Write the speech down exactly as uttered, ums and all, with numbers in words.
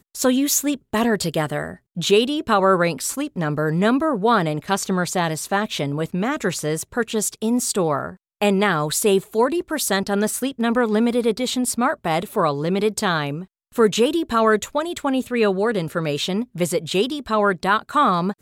so you sleep better together. J D Power ranks Sleep Number number one in customer satisfaction with mattresses purchased in-store. And now save forty percent on the Sleep Number Limited Edition Smart Bed for a limited time. For J D Power twenty twenty-three award information, visit j d power dot com